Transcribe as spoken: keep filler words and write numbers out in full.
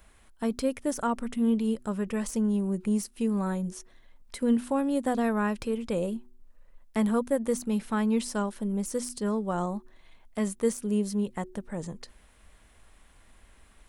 I take this opportunity of addressing you with these few lines to inform you that I arrived here today, and hope that this may find yourself and Missus Still well, as this leaves me at the present.